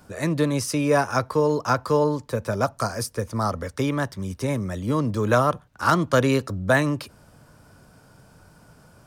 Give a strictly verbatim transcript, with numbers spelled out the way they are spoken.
الإندونيسية أكول أكول تتلقى استثمار بقيمة مئتين مليون دولار عن طريق بنك